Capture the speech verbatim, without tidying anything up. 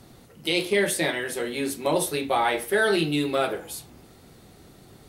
Daycare centers are used mostly by fairly new mothers.